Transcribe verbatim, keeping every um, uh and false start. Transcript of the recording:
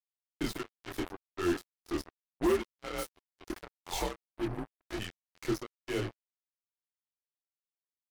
is very says, where did that hard to remove because again,